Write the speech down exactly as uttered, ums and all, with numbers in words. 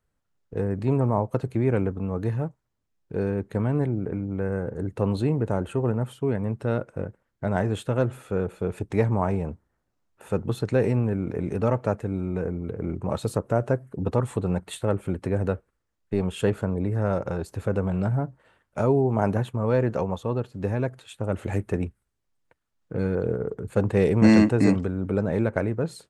آه، دي من المعوقات الكبيرة اللي بنواجهها. آه، كمان ال- ال- التنظيم بتاع الشغل نفسه، يعني انت آه، انا عايز اشتغل في في, في اتجاه معين، فتبص تلاقي ان ال- الاداره بتاعت ال- ال- المؤسسه بتاعتك بترفض انك تشتغل في الاتجاه ده. هي مش شايفه ان ليها آه، استفاده منها، او ما عندهاش موارد او مصادر تديها لك تشتغل في الحته دي. آه، فانت يا اما امم. تلتزم بال- باللي انا قايل لك عليه بس،